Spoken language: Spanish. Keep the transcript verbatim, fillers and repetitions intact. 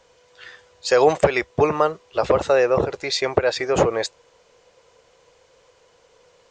Según Philip Pullman, la fuerza de Doherty siempre ha sido su honestidad.